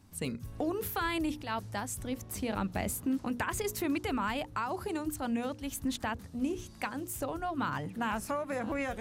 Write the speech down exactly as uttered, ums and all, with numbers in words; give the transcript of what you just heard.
Unfein, ich glaube, das trifft es hier am besten. Und das ist für Mitte Mai auch in unserer nördlichsten Stadt nicht ganz so normal. Na, so wie heuer